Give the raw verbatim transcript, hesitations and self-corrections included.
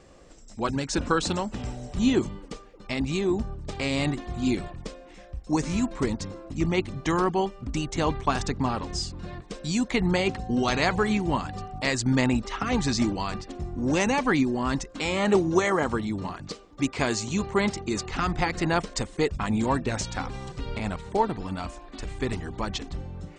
What makes it personal? You, and you, and you. With U-Print, you make durable, detailed plastic models. You can make whatever you want, as many times as you want, whenever you want, and wherever you want, because U-Print is compact enough to fit on your desktop and affordable enough to fit in your budget.